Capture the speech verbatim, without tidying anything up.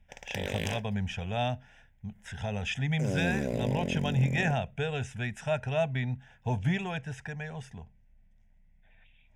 שהיא חברה בממשלה, צריכה להשלים עם זה, למרות שמנהיגיה, פרס ויצחק רבין, הובילו את הסכמי אוסלו.